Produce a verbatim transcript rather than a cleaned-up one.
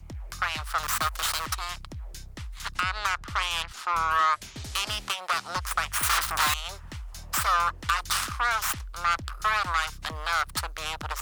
praying for selfish intent. I'm not praying for anything that looks like self-gain. So I trust my prayer life enough to be able to